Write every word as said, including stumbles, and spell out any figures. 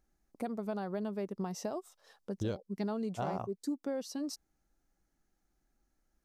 camper van I renovated myself, but yeah. uh, we can only drive ah. with two persons.